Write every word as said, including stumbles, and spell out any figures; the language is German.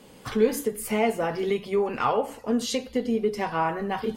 löste Caesar die Legion auf und schickte die Veteranen nach Italien.